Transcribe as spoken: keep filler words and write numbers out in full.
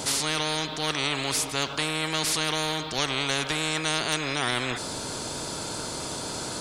الصراط المستقيم صراط الذين أنعمت